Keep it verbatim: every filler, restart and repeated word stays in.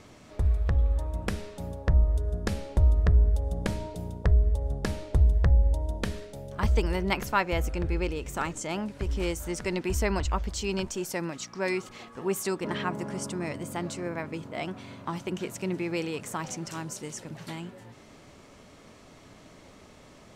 I think the next five years are going to be really exciting because there's going to be so much opportunity, so much growth, but we're still going to have the customer at the centre of everything. I think it's going to be really exciting times for this company.